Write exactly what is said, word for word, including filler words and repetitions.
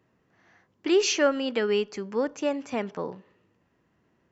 please show me the way to Bo Tien Temple